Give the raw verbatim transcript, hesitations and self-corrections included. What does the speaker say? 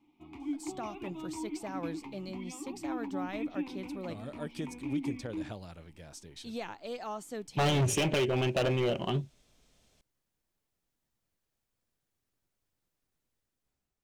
stopping for six hours. And in the six-hour drive, our kids were like... Our, our kids, we can tear the hell out of a gas station. Yeah, it also takes... Ah, siempre hay que aumentar el nivel, ¿no?